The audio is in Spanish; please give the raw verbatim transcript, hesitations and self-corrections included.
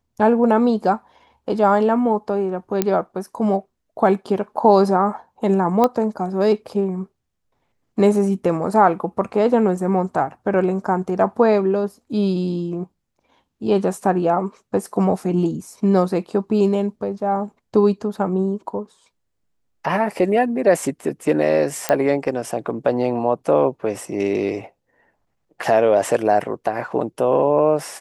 alguna amiga, ella va en la moto y ella puede llevar pues como cualquier cosa en la moto en caso de que necesitemos algo, porque ella no es de montar, pero le encanta ir a pueblos y, y ella estaría pues como feliz. No sé qué opinen pues ya tú y tus amigos. Ah, genial, mira, si tú tienes alguien que nos acompañe en moto, pues sí, claro, hacer la ruta juntos